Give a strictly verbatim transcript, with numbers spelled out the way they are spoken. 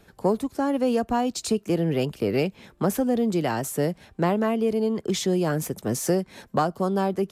Koltuklar ve yapay çiçeklerin renkleri, masaların cilası, mermerlerinin ışığı yansıtması, balkonlardaki